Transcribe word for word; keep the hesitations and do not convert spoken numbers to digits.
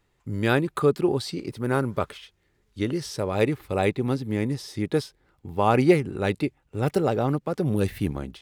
میانہ خٲطرٕ اوس یہ اطمینان بخش ییٚلہ سوارِ فلایٹہ منٛز میٲنس سیٹس واریاہ لٹہ لتہٕ لگاونہٕ پتہٕ معافی منٛج۔